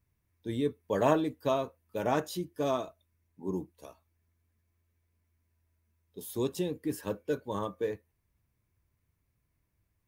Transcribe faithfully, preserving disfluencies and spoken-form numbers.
तो ये पढ़ा-लिखा कराची का ग्रुप था। तो सोचें किस हद तक वहाँ पे